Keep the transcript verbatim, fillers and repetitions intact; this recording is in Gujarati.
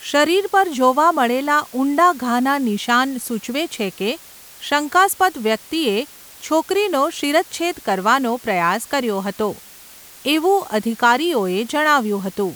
શરીર પર જોવા મળેલા ઊંડા ઘાના નિશાન સૂચવે છે કે શંકાસ્પદ વ્યક્તિએ છોકરીનો શિરચ્છેદ કરવાનો પ્રયાસ કર્યો હતો, એવું અધિકારીઓએ જણાવ્યુંં હતું.